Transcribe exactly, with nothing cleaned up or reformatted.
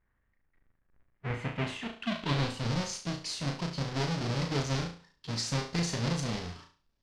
Mais c'était surtout pendant son inspection quotidienne des magasins qu'il sentait sa misère.